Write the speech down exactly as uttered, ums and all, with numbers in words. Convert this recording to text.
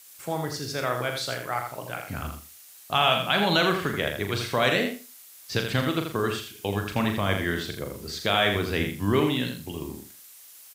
performances at our website, rock hall dot com. Uh, I will never forget. It was Friday, September the first, over twenty-five years ago. The sky was a brilliant blue.